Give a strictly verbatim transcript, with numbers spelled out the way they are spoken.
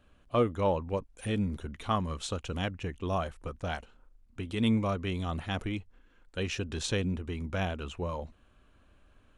Oh God, what end could come of such an abject life but that, beginning by being unhappy, they should descend to being bad as well?